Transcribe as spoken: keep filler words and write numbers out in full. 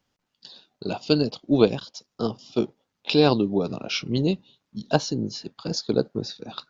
La fenêtre ouverte, un feu clair-de-bois dans la cheminée y assainissait presque l'atmosphère.